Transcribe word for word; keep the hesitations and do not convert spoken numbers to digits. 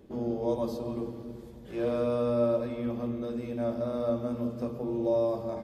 ورسوله يا أيها الذين آمنوا اتقوا الله